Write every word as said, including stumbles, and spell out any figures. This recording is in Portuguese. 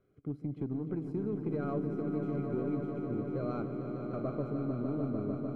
Tipo, sentido, não preciso criar algo que seja gigante, tipo, sei lá, acabar com a fome na mão,